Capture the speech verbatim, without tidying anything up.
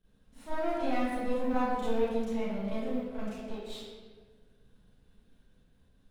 Follow the answer given by the jury contained in every contradiction.